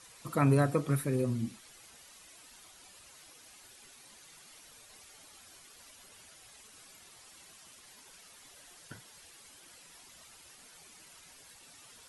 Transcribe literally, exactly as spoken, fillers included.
Los candidatos preferidos míos.